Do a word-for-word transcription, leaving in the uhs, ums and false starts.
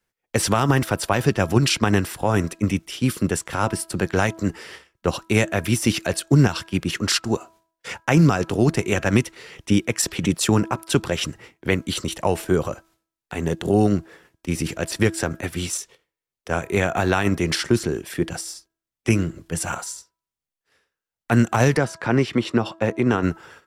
Es war mein verzweifelter Wunsch, meinen Freund in die Tiefen des Grabes zu begleiten, doch er erwies sich als unnachgiebig und stur. Einmal drohte er damit, die Expedition abzubrechen, wenn ich nicht aufhöre. Eine Drohung, die sich als wirksam erwies, da er allein den Schlüssel für das Ding besaß. An all das kann ich mich noch erinnern,